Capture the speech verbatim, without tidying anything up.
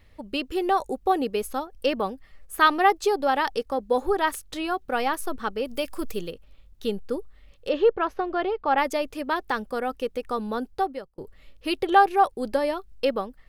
ବିଭିନ୍ନ ଉପନିବେଶ ଏବଂ ସାମ୍ରାଜ୍ୟ ଦ୍ୱାରା ଏକ ବହୁରାଷ୍ଟ୍ରୀୟ ପ୍ରୟାସ ଭାବେ ଦେଖୁଥିଲେ, କିନ୍ତୁ ଏହି ପ୍ରସଙ୍ଗରେ କରାଯାଇଥିବା ତାଙ୍କର କେତେକ ମନ୍ତବ୍ୟକୁ ହିଟଲରର ଉଦୟ ଏବଂ